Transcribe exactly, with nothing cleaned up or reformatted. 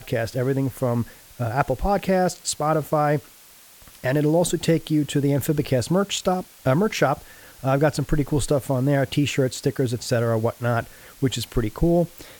podcast, everything from uh, Apple Podcasts, Spotify, and it'll also take you to the Amphibicast merch stop, uh, merch shop. Uh, I've got some pretty cool stuff on there, t-shirts, stickers, et cetera, whatnot, which is pretty cool.